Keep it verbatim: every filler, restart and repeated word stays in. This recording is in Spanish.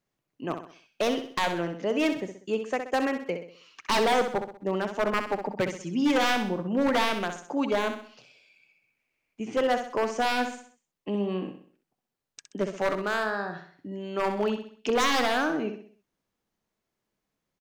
No, él habló entre dientes y exactamente habla de, po- de una forma poco percibida, murmura, masculla, dice las cosas mmm, de forma no muy clara,